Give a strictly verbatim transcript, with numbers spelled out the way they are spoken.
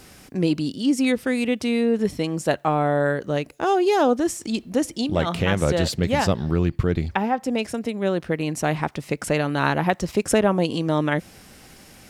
maybe easier for you to do, the things that are like, oh yeah, well, this this email like Canva, has to, just making yeah, something really pretty. I have to make something really pretty, and so I have to fixate on that. I have to fixate on my email marketing